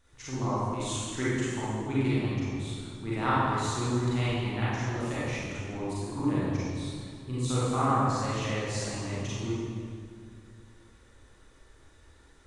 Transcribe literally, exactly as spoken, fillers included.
True love is stripped from wicked angels, without their still retaining a natural affection towards the good angels, insofar as they share the same nature with them.